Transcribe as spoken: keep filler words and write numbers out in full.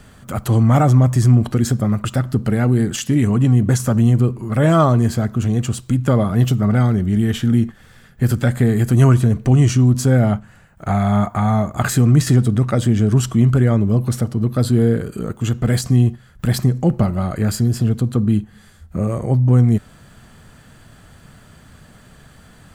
a toho marazmatizmu, ktorý sa tam akože takto prejavuje štyri hodiny, bez toho, aby niekto reálne sa akože niečo spýtal a niečo tam reálne vyriešili. Je to také, je to neuveriteľne ponižujúce a, a, a ak si on myslí, že to dokazuje, že ruskú imperiálnu veľkosť, tak to dokazuje akože presný, presný opak. A ja si myslím, že toto by odbojný